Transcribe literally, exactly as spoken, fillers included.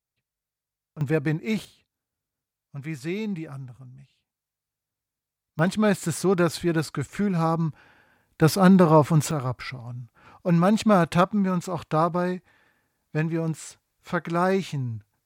Und wer bin ich? Und wie sehen die anderen mich? Manchmal ist es so, dass wir das Gefühl haben, dass andere auf uns herabschauen. Und manchmal ertappen wir uns auch dabei, wenn wir uns vergleichen